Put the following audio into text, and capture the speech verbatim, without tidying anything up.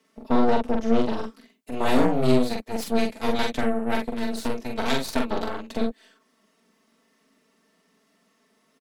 All Up with Rita. In my own music this week, I'd like to recommend something that I've stumbled onto.